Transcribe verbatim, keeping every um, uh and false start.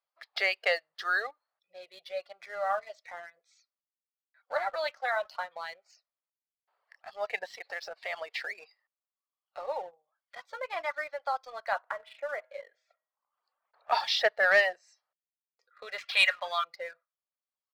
Jake and Drew? Maybe Jake and Drew are his parents. We're not really clear on timelines. I'm looking to see if there's a family tree. Oh, that's something I never even thought to look up. I'm sure it is. Oh shit, there is. Who does Caden belong to?